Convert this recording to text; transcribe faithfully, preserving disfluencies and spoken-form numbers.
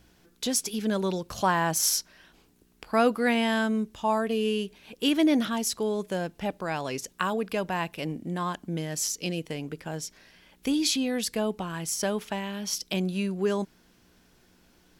just even a little class program, party, even in high school, the pep rallies, I would go back and not miss anything because these years go by so fast and you will